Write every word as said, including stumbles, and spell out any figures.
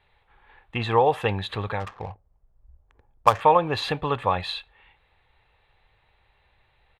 These are all things to look out for. By following this simple advice,